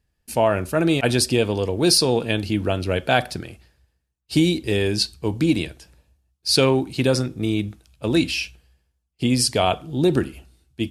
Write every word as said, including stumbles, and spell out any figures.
far in front of me. I just give a little whistle and he runs right back to me. He is obedient, so he doesn't need a leash. He's got liberty